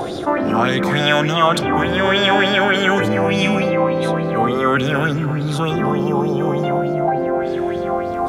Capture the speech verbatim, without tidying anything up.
I cannot bear burdens.